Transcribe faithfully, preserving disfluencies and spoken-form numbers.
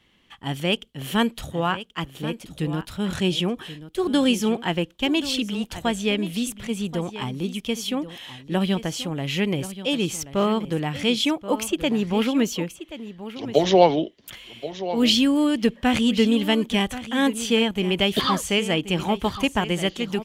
avec vingt-trois athlètes de notre région. Tour d'horizon avec Kamel Chibli, troisième vice-président à l'éducation, l'orientation, la jeunesse et les sports de la région Occitanie. Bonjour monsieur. Bonjour à vous. Bonjour à vous. Au J O de Paris deux mille vingt-quatre, un tiers des médailles françaises a été remporté par des athlètes de